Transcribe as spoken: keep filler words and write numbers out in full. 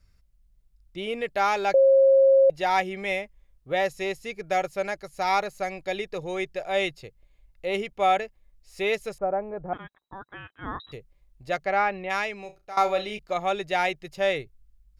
तीनटा लक्षण जाहिमे वैशेषिक दर्शनक सार सङ्कलित होइत अछि, एहिपर शेषशर्ङ्ग धर्मशास्त्र अछि जकरा न्यायमुक्तावली कहल जाइत छै।